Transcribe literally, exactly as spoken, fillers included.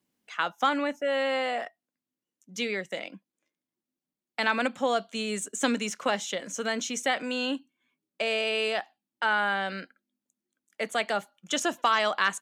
have fun with it, do your thing. And I'm going to pull up these some of these questions. So then she sent me a, um, it's like a just a file asking